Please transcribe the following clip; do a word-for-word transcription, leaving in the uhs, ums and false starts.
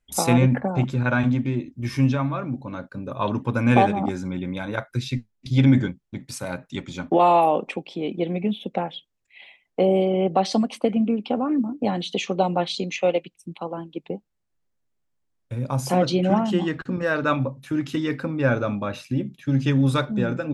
Senin Harika. peki herhangi bir düşüncen var mı bu konu hakkında? Avrupa'da nereleri Valla gezmeliyim? Yani yaklaşık yirmi günlük bir seyahat yapacağım. wow, çok iyi. yirmi gün süper. Ee, başlamak istediğin bir ülke var mı? Yani işte şuradan başlayayım şöyle bitsin falan gibi. E, aslında Tercihin var Türkiye'ye mı? yakın bir yerden Türkiye'ye yakın bir yerden başlayayım. Türkiye'ye uzak bir Hmm. yerden